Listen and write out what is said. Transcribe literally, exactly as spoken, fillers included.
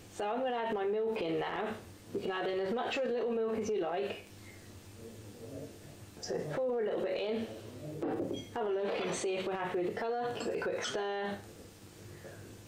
So I'm going to add my milk in now. You can add in as much or as little milk as you like. So pour a little bit in. Have a look and see if we're happy with the colour. Give it a quick stir.